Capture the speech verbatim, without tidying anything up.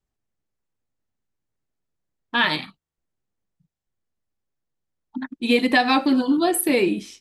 Ah, é. E ele tava acusando vocês.